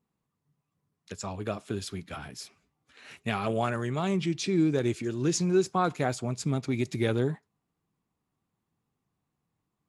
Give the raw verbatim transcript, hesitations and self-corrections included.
That's all we got for this week, guys. Now, I want to remind you, too, that if you're listening to this podcast once a month, we get together